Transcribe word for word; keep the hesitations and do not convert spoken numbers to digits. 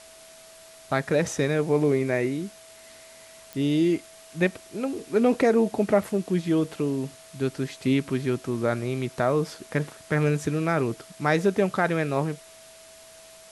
Tá crescendo, evoluindo aí. E dep- não, eu não quero comprar Funkos de outro, de outros tipos, de outros animes e tal. Eu quero permanecer no Naruto. Mas eu tenho um carinho enorme